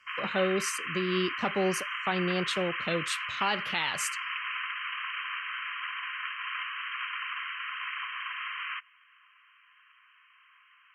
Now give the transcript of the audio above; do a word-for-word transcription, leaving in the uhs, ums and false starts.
hosts the Couples Financial Coach podcast.